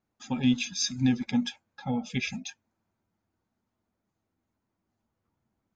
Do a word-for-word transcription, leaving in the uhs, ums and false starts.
for each significant coefficient.